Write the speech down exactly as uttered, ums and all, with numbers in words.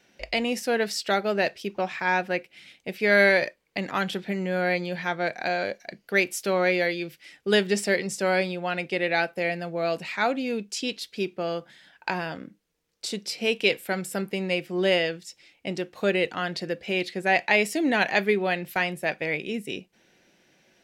Any sort of struggle that people have, like if you're an entrepreneur and you have a, a, a great story, or you've lived a certain story and you want to get it out there in the world, how do you teach people um, to take it from something they've lived and to put it onto the page? Because I, I assume not everyone finds that very easy.